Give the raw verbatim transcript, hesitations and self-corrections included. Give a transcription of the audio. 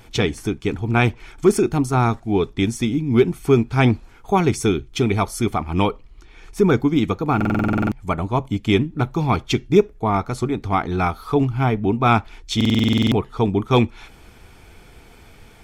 chảy sự kiện hôm nay với sự tham gia của tiến sĩ Nguyễn Phương Thanh, khoa lịch sử, Trường Đại học Sư phạm Hà Nội. Xin mời quý vị và các bạn và đóng góp ý kiến, đặt câu hỏi trực tiếp qua các số điện thoại là không hai bốn ba chín một không bốn không